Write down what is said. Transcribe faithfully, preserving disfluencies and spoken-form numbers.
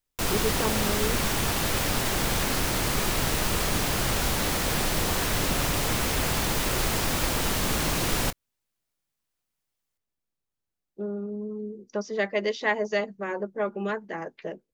Đi trong Hum, então você já quer deixar reservado para alguma data.